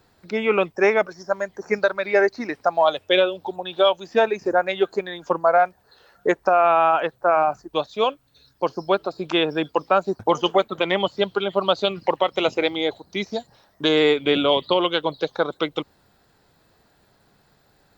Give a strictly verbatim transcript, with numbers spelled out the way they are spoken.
aquello lo entrega precisamente Gendarmería de Chile. Estamos a la espera de un comunicado oficial y serán ellos quienes informarán esta, esta situación, por supuesto, así que es de importancia. Por supuesto, tenemos siempre la información por parte de la Seremía de Justicia de, de lo, todo lo que acontezca respecto al